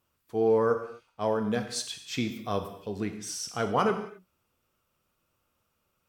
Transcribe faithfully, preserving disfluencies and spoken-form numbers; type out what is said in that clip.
for our next chief of police. I want to